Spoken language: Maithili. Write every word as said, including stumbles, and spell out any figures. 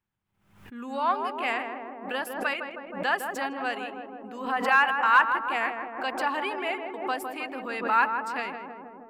लुओंगकेँ बृहस्पति दस जनवरी दू हजार आठ केँ कचहरीमे उपस्थित होयबाक छै।